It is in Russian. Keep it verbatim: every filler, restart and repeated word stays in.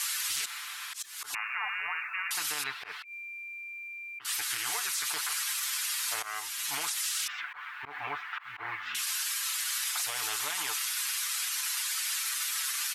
Переводится как э, мост сисек, ну, мост груди. Свое название